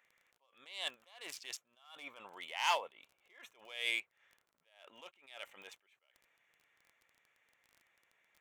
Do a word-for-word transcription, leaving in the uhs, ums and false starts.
But man, that is just not even reality. Here's the way that looking at it from this perspective.